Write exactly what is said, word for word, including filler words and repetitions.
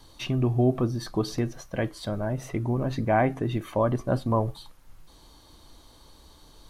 vestindo roupas escocesas tradicionais segurando as gaitas de foles nas mãos.